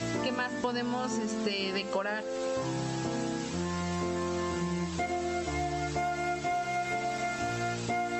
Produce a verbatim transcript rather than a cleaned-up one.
¿Qué más podemos este, decorar?